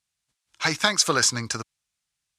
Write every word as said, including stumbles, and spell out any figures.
Hey, thanks for listening to the